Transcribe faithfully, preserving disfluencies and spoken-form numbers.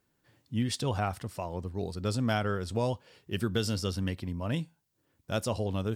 you still have to follow the rules. It doesn't matter as well if your business doesn't make any money. That's a whole nother